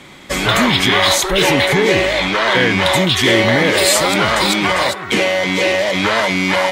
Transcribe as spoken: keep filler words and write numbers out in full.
D J Special K and D J Mess.